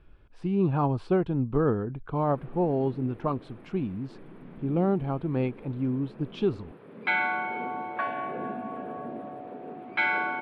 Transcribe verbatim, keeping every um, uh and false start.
Seeing how a certain bird carved holes in the trunks of trees, he learned how to make and use the chisel.